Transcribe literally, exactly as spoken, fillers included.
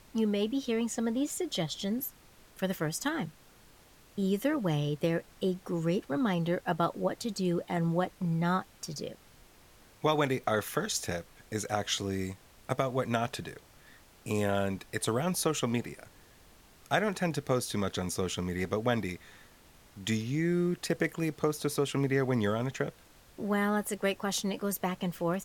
you may be hearing some of these suggestions for the first time. Either way, they're a great reminder about what to do and what not to do. Well, Wendy, our first tip is actually about what not to do, and it's around social media. I don't tend to post too much on social media, but Wendy, do you typically post to social media when you're on a trip? Well, that's a great question. It goes back and forth.